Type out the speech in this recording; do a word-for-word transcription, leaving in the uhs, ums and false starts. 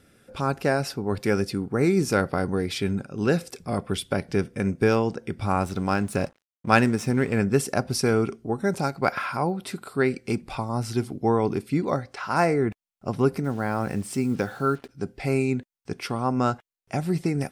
Podcasts will work together to raise our vibration, lift our perspective, and build a positive mindset. My name is Henry, and in this episode, we're going to talk about how to create a positive world. If you are tired of looking around and seeing the hurt, the pain, the trauma, everything that